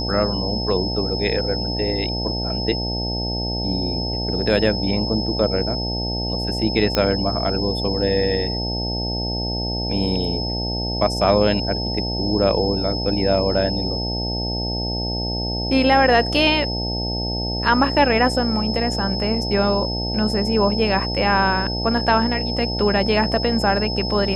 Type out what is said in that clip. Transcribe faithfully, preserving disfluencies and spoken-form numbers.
comprar o no un producto, creo que es realmente importante y espero que te vaya bien con tu carrera. No sé si quieres saber más algo sobre mi pasado en arquitectura o la actualidad ahora en el otro. Sí, la verdad que ambas carreras son muy interesantes. Yo no sé si vos llegaste a, cuando estabas en arquitectura, llegaste a pensar de qué podría